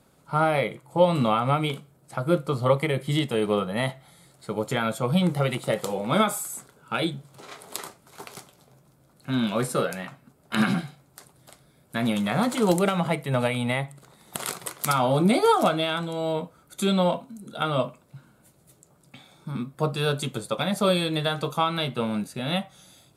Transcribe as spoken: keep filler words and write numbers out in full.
はい、コーンの甘み、サクッととろける生地ということでね、ちょっとこちらの商品食べていきたいと思います。はい。うん、美味しそうだね。何より ななじゅうごグラム 入ってるのがいいね。まあ、お値段はね、あのー、普通の、あの、ポテトチップスとかね、そういう値段と変わんないと思うんですけどね。